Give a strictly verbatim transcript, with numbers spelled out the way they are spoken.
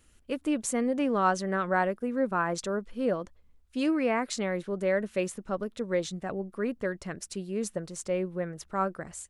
If the obscenity laws are not radically revised or repealed, few reactionaries will dare to face the public derision that will greet their attempts to use them to stay women's progress.